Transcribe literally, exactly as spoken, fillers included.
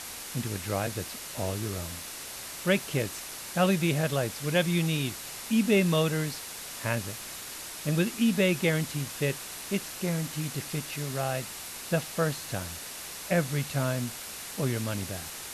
into a drive that's all your own. Brake kits, L E D headlights, whatever you need, eBay Motors has it. And with eBay Guaranteed Fit, it's guaranteed to fit your ride the first time, every time, or your money back.